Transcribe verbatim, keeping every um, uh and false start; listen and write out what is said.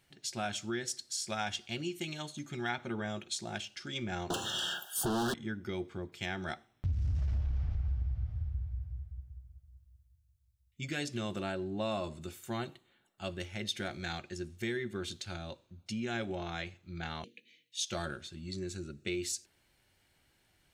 slash wrist slash anything else you can wrap it around slash tree mount for your GoPro camera. You guys know that I love the front of the head strap mount as a very versatile D I Y mount starter. So using this as a base.